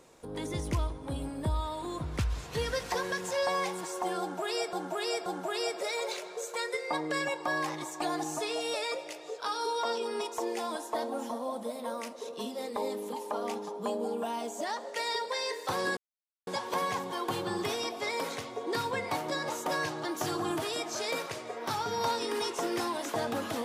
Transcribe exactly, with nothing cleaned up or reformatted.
This is what we know. Here we come back to life. We're still breathe, we're breathe, we're breathing. Standing up, everybody's gonna see it. Oh, all you need to know is that we're holding on. Even if we fall, we will rise up and we follow the path that we believe in. No, we're not gonna stop until we reach it. Oh, all you need to know is that we're holding on.